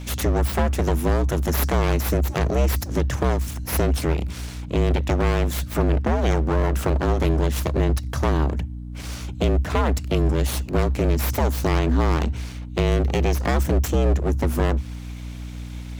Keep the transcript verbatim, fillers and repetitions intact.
to refer to the vault of the sky since at least the twelfth century, and it derives from an earlier word from Old English that meant cloud. In current English, welkin is still flying high, and it is often teamed with the verb